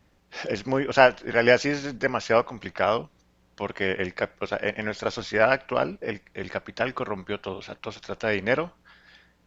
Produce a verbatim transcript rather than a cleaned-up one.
Es muy, o sea, en realidad sí es demasiado complicado porque el, cap- o sea, en en nuestra sociedad actual el, el capital corrompió todo, o sea, todo se trata de dinero